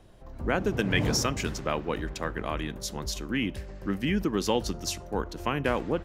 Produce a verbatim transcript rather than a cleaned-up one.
Rather than make assumptions about what your target audience wants to read, review the results of this report to find out what